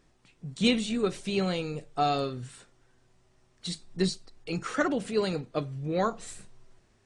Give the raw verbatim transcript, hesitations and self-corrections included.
gives you a feeling of just this incredible feeling of, of warmth